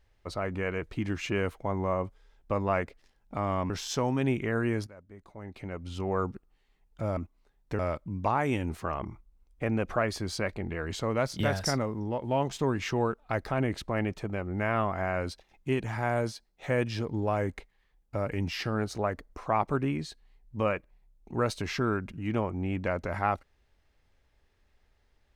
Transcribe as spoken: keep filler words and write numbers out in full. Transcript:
I get it, Peter Schiff, One Love, but like um, there's so many areas that Bitcoin can absorb um, the uh, buy-in from, and the price is secondary. So that's yes. that's kind of lo- long story short. I kind of explain it to them now as it has hedge-like, uh, insurance-like properties, but rest assured, you don't need that to happen.